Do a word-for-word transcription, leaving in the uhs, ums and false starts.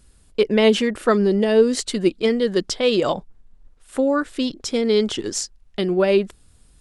It measured from the nose to the end of the tail, four feet ten inches, and weighed